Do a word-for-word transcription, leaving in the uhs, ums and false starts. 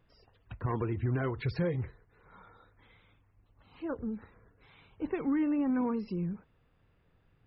I can't believe you know what you're saying. Hilton, if it really annoys you,